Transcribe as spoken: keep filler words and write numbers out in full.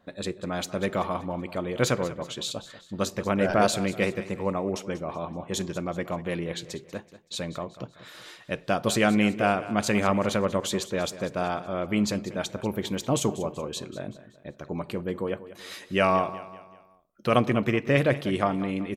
esittämään sitä Vega-hahmoa, mikä oli Reservoir-boxissa. Mutta sitten kun hän ei päässyt, niin kehitettiin kokonaan uusi Vega-hahmo ja syntyi tämä Vegan veljekset sitten sen kautta. Että tosiaan niin tämä Madsenin hahmo Reservoir-boxista ja sitten tämä Vincentti tästä Pulp Fictionista on sukua toisilleen, että kummakin on Vegoja. Ja Tarantino piti tehdäkin ihan niin